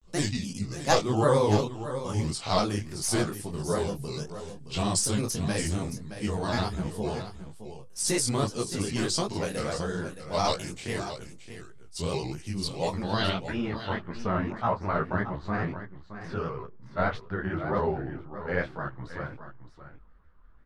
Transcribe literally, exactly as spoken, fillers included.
He got the role. He was highly considered for the role, but John Singleton made him be around him for six months up to a year, something like that. I heard about him carried. So he was walking around. Me and Frank was saying, outside Frank was saying to master his role as Frank was saying.